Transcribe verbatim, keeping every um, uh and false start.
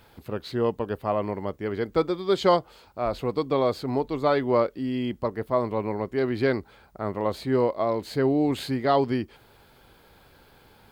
fracció pel que fa a la normativa vigent. Tot, de tot això, eh, sobretot de les motos d'aigua i pel que fa doncs, la normativa vigent en relació al seu ús i gaudi,